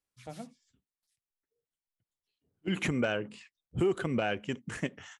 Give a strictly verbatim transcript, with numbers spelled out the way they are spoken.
Aha. Hülkenberg. Hülkenberg.